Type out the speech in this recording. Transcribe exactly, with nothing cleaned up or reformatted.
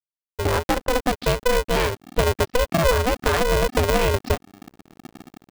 Doctor கொடுத்த ட்ரீட்மெண்ட்ல எனக்கு சீக்கிரமாவே கால் வலி சரியாயிடுச்சு.